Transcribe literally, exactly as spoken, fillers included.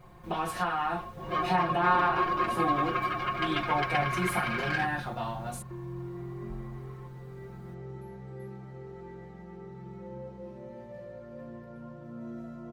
บอสคะแพนด้าฟู้ดมีโปรแกรมที่สั่งล่วงหน้าค่ะบอส